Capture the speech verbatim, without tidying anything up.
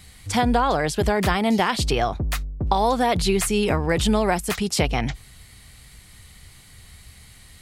ten dollars with our Dine and Dash deal. All that juicy, original recipe chicken.